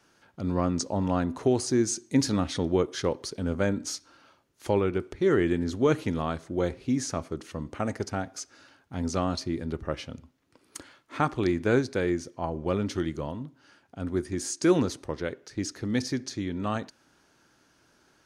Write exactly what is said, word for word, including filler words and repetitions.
and runs online courses, international workshops and events, followed a period in his working life where he suffered from panic attacks, anxiety and depression. Happily, those days are well and truly gone, and with his Stillness project, he's committed to unite